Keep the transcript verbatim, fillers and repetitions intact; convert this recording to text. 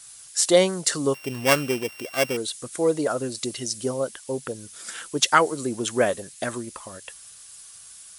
staying to look in wonder with the others before the others did his gillet open, which outwardly was red in every part.